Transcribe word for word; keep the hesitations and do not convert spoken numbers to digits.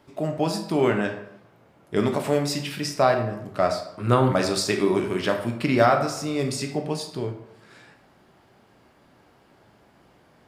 compositor, né? Eu nunca fui M C de freestyle, né, no caso. Não. Mas eu, sei, eu, eu já fui criado assim, M C compositor.